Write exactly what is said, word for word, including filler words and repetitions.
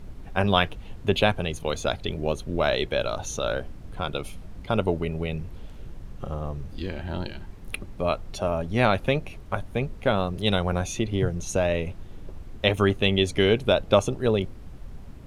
And like the Japanese voice acting was way better, so kind of kind of a win-win. Um, yeah, hell yeah. But uh, yeah, I think I think um, you know, when I sit here and say everything is good, that doesn't really